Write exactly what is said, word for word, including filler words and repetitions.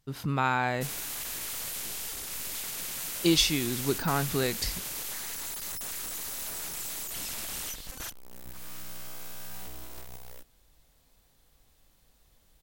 my issues with conflict